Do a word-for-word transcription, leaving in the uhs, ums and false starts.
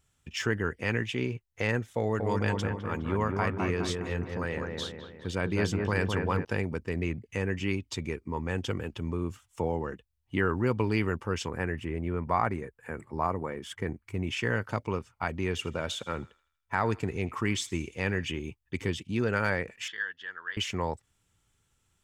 to trigger energy and forward, forward momentum, momentum on your, your ideas, ideas and plans. Because ideas and plans are one thing, but they need energy to get momentum and to move forward. You're a real believer in personal energy and you embody it in a lot of ways. Can can you share a couple of ideas with us on how we can increase the energy? Because you and I share a generational